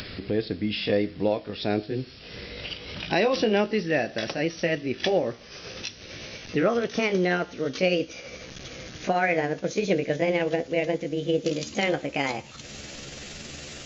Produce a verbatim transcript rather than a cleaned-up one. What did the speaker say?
Place a V-shaped block or something. I also noticed that, as I said before, the roller cannot rotate far in another position because then we are going to be hitting the stern of the kayak.